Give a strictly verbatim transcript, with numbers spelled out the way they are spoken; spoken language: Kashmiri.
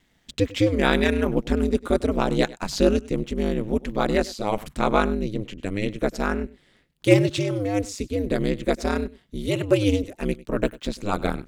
سٹِک چھِ میانٮ۪ن وُٹھن ہٕنٛدِ خٲطرٕ واریاہ اصل تِم چھِ میٲنۍ وُٹھ واریاہ سافٹ تھاوان یِم چھِ ڈمیج گژھان کینٛہہ نہٕ چھِ یِم میٲنۍ سکن ڈمیج گژھان ییٚلہِ بہٕ یِہنٛدۍ امیِکۍ پروڈکٹ چھس لاگان